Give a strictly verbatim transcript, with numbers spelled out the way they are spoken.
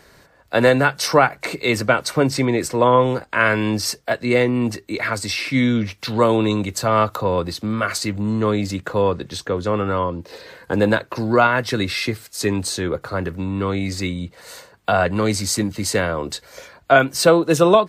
And then that track is about twenty minutes long, and at the end it has this huge droning guitar chord, this massive noisy chord that just goes on and on, and then that gradually shifts into a kind of noisy, uh, noisy synthy sound. Um, so there's a lot